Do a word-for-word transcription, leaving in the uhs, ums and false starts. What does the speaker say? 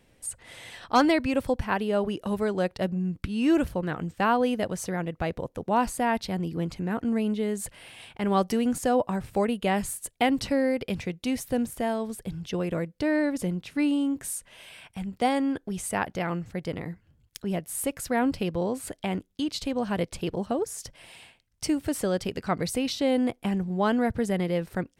On their beautiful patio, we overlooked a beautiful mountain valley that was surrounded by both the Wasatch and the Uinta mountain ranges. And while doing so, our forty guests entered, introduced themselves, enjoyed hors d'oeuvres and drinks, and then we sat down for dinner. We had six round tables, and each table had a table host to facilitate the conversation and one representative from